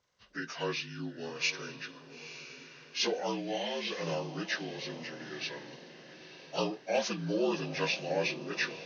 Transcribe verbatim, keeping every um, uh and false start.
because you were a stranger. So our laws and our rituals in Judaism are often more than just laws and rituals.